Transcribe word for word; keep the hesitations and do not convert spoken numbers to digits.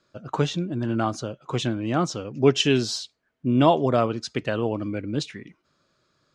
a question and then an answer, a question and the answer, which is not what I would expect at all in a murder mystery.